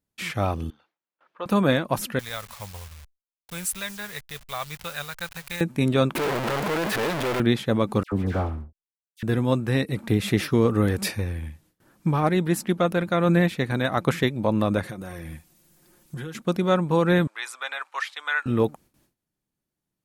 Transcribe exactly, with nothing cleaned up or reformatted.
সাল। প্রথমে অস্ট্রেলিয়ার খবর। কুইন্সল্যান্ডের একটি প্লাবিত এলাকা থেকে তিনজনকে উদ্ধার করেছে জরুরি সেবা কর্মীরা। এদের মধ্যে একটি শিশু রয়েছে। ভারী বৃষ্টিপাতের কারণে সেখানে আকস্মিক বন্যা দেখা দেয়। বৃহস্পতিবার ভোরে ব্রিসবেনের পশ্চিমের লোক